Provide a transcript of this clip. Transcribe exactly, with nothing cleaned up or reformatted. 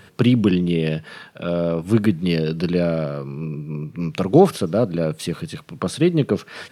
прибыльнее, выгоднее для торговца, да, для всех этих посредников